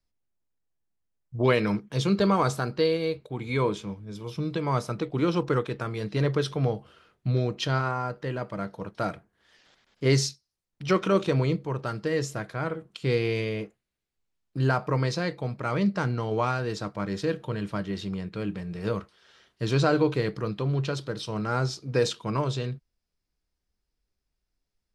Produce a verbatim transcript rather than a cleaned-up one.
Bueno, es un tema bastante curioso, es es un tema bastante curioso, pero que también tiene pues como mucha tela para cortar. Es, yo creo que muy importante destacar que la promesa de compraventa no va a desaparecer con el fallecimiento del vendedor. Eso es algo que de pronto muchas personas desconocen.